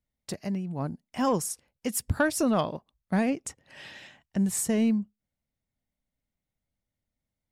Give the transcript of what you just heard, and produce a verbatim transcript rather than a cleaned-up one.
to anyone else. It's personal, right? And the same